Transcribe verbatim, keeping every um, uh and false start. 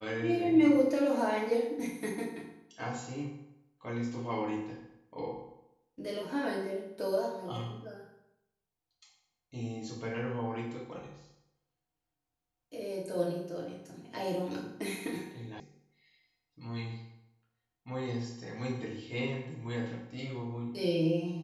Eh, me gustan los Avengers. Ah, sí. ¿Cuál es tu favorita? O, De los Avengers, todas, me ah, gustan todas. ¿y superhéroe favorito cuál es? Eh, Tony, Tony, Tony. Iron Man. El muy, muy, este, muy inteligente, muy atractivo, muy, Sí.